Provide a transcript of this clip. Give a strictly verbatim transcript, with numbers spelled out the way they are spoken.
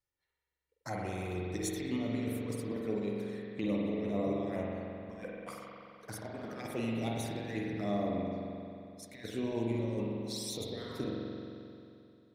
I mean, there's still gonna be the force to reckon with, you know, moving all around. But that's all I got for you guys today. Um, schedule, you know, subscribe to the